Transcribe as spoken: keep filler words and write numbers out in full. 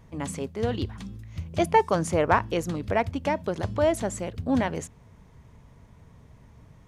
en aceite de oliva. Esta conserva es muy práctica, pues la puedes hacer una vez.